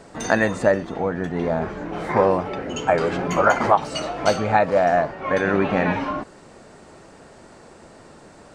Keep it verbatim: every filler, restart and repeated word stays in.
And then decided to order the uh, full Irish breakfast like we had uh, later the weekend.